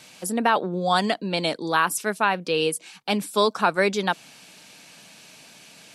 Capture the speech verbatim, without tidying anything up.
in about one minute, lasts for five days, and full coverage in up